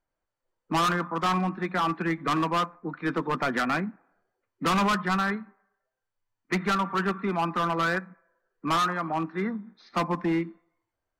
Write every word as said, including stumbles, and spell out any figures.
মাননীয় প্রধানমন্ত্রীকে আন্তরিক ধন্যবাদ ও কৃতজ্ঞতা জানাই। ধন্যবাদ জানাই বিজ্ঞান ও প্রযুক্তি মন্ত্রণালয়ের মাননীয় মন্ত্রী স্থপতি